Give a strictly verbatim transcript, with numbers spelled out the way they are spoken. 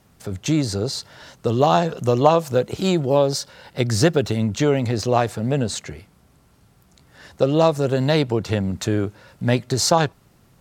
of Jesus, the, li- the love that he was exhibiting during his life and ministry, the love that enabled him to make disciples,